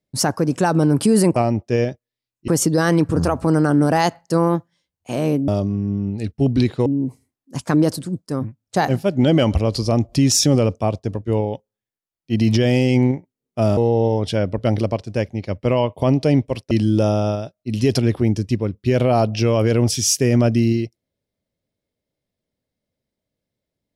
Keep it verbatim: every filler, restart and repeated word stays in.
Un sacco di club hanno chiuso in Tante. questi due anni, purtroppo non hanno retto e um, il pubblico è cambiato tutto. Cioè, infatti noi abbiamo parlato tantissimo della parte proprio di DJing, uh, cioè proprio anche la parte tecnica, però quanto è importante il, il dietro le quinte, tipo il pierraggio, avere un sistema di